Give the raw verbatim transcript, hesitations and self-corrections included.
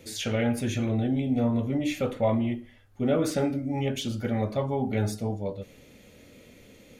strzelające zielonymi, neonowymi światłami, płynęły sennie przez granatowo gęstą wodę.